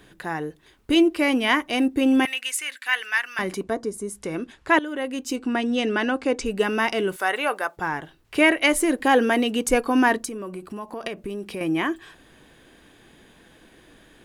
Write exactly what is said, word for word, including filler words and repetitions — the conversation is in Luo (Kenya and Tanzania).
Kal. Piny Kenya en piny manigi sirkal mar multi-party system kalure gi chik manyien manoket higa ma eluf ariyo gi apar. Ker e sirkal manigi teko mar timo gik moko e piny Kenya.